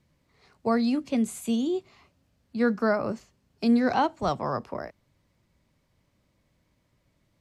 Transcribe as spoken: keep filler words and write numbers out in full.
where you can see your growth in your up level report.